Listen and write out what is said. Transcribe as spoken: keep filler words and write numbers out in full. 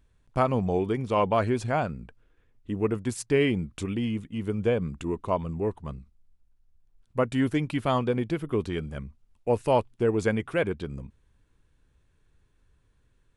Panel moldings are by his hand. He would have disdained to leave even them to a common workman. But do you think he found any difficulty in them, or thought there was any credit in them?